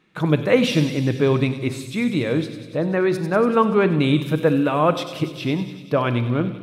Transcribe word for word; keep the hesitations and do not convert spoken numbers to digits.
accommodation in the building is studios, then there is no longer a need for the large kitchen, dining room,